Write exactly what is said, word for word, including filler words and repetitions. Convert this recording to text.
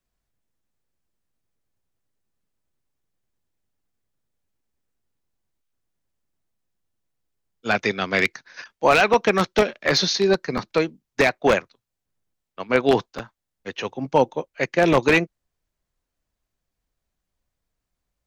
Latinoamérica. Por algo que no estoy, eso sí de que no estoy de acuerdo, no me gusta, me choca un poco, es que a los gringos,